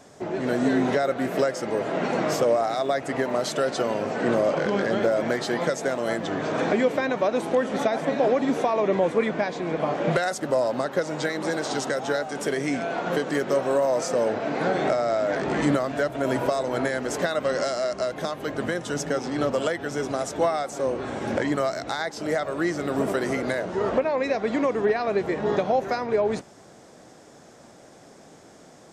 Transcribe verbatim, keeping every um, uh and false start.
You know, you, you got to be flexible. So I, I like to get my stretch on, you know, and uh, make sure it cuts down on injuries. Are you a fan of other sports besides football? What do you follow the most? What are you passionate about? Basketball. My cousin James Ennis just got drafted to the Heat, fiftieth overall. So, uh, you know, I'm definitely following them. It's kind of a, a, a conflict of interest because, you know, the Lakers is my squad. So, uh, you know, I actually have a reason to root for the Heat now. But not only that, but you know the reality of it. The whole family always